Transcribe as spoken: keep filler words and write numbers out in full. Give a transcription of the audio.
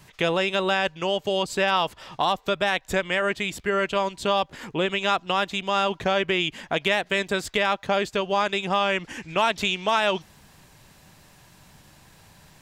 Kalinga Lad, north or south. Off the back, Temerity Spirit on top. Looming up, ninety mile Kobe. A Gap Venter Scout Coaster winding home. ninety mile